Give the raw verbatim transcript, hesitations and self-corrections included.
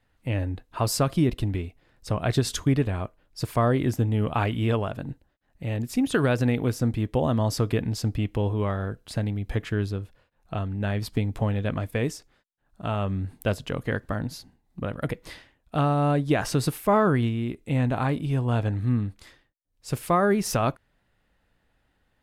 and how sucky it can be. So I just tweeted out, Safari is the new I E eleven. And it seems to resonate with some people. I'm also getting some people who are sending me pictures of um, knives being pointed at my face. Um, that's a joke, Eric Barnes. Whatever. Okay. Uh, yeah, so Safari and I E eleven. Hmm. Safari sucks.